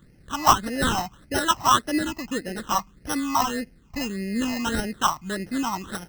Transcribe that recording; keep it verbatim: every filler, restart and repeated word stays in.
ทั้งหลายทั้งแหล่และราคาก็ไม่ได้ถูกๆเลยนะคะทำไมถึงมีแมลงสาบบนที่นอนคะ